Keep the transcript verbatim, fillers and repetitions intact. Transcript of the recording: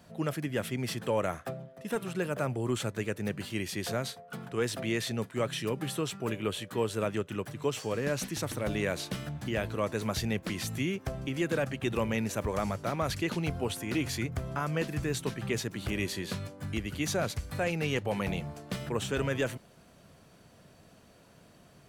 Ακούν αυτή τη διαφήμιση τώρα. Τι θα τους λέγατε αν μπορούσατε για την επιχείρησή σας? Το ες μπι ες είναι ο πιο αξιόπιστος πολυγλωσσικός ραδιοτηλεοπτικός φορέας της Αυστραλίας. Οι ακροατές μας είναι πιστοί, ιδιαίτερα επικεντρωμένοι στα προγράμματά μας και έχουν υποστηρίξει αμέτρητες τοπικές επιχειρήσεις. Η δική σας θα είναι η επόμενη. Προσφέρουμε διαφημίσεις.